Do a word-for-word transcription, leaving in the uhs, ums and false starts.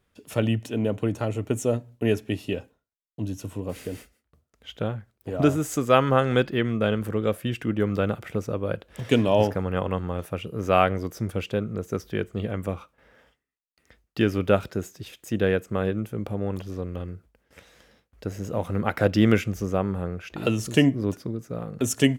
verliebt in neapolitanische Pizza und jetzt bin ich hier, um sie zu fotografieren. Stark. Ja. Und das ist Zusammenhang mit eben deinem Fotografiestudium, deiner Abschlussarbeit. Genau. Das kann man ja auch nochmal sagen, so zum Verständnis, dass du jetzt nicht einfach dir so dachtest, ich ziehe da jetzt mal hin für ein paar Monate, sondern dass es auch in einem akademischen Zusammenhang steht. Also es klingt, so zu sagen. Es klingt